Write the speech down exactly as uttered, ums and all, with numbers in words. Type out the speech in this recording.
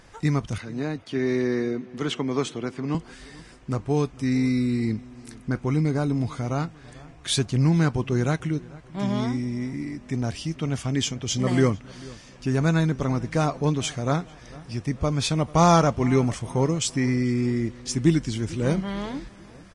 Είμαι από τα Χανιά και βρίσκομαι εδώ στο Ρέθυμνο. Να πω ότι με πολύ μεγάλη μου χαρά ξεκινούμε από το Ηράκλειο mm-hmm. τη, την αρχή των εμφανίσεων, των συναυλιών. Ναι. Και για μένα είναι πραγματικά όντως χαρά, γιατί πάμε σε ένα πάρα πολύ όμορφο χώρο στη, στην πύλη της Βηθλεέμ. Mm-hmm.